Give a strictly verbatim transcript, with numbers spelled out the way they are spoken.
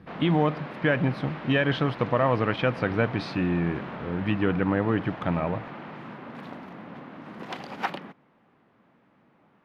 И вот, в пятницу я решил, что пора возвращаться к записи видео для моего YouTube канала.